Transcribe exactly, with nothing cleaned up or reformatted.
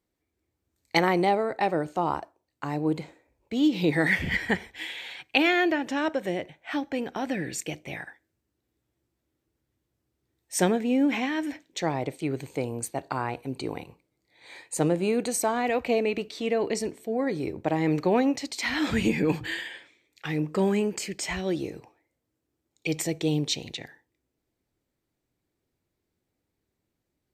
And I never, ever thought I would be here. And on top of it, helping others get there. Some of you have tried a few of the things that I am doing. Some of you decide, okay, maybe keto isn't for you, but I am going to tell you, I am going to tell you, it's a game changer.